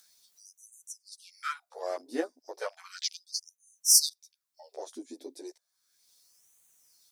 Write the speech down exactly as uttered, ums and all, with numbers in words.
qui me programme bien en termes de management. On pense tout de suite au télétravail.